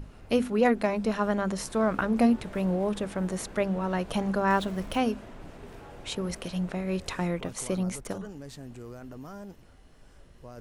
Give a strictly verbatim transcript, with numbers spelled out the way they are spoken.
If we are going to have another storm, I'm going to bring water from the spring while I can go out of the cave. She was getting very tired of sitting still.